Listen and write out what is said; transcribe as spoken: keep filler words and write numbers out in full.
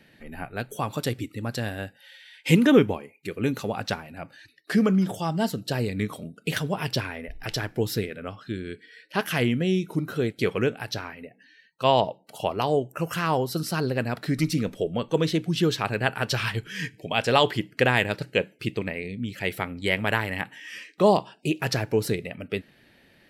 นะฮะและความเข้าใจผิดที่มักจะเห็นกันบ่อยๆเกี่ยวกับเรื่องคำว่าอาจายนะครับคือมันมีความน่าสนใจอย่างนึงของไอ้คำว่าอาจายเนี่ยอาจายโปรเซสอะเนาะคือถ้าใครไม่คุ้นเคยเกี่ยวกับเรื่องอาจายเนี่ยก็ขอเล่าคร่าวๆสั้นๆแล้วกันครับคือจริงๆกับผมก็ไม่ใช่ผู้เชี่ยวชาญทางด้านอาจายผมอาจจะเล่าผิดก็ได้นะครับถ้าเกิดผิดตรงไหนมีใครฟังแย้งมาได้นะฮะก็ไอ้อาจายโปรเซสเนี่ยมันเป็น